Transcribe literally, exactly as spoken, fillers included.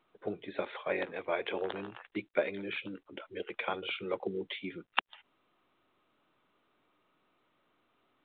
Punkt dieser freien Erweiterungen liegt bei englischen und amerikanischen Lokomotiven.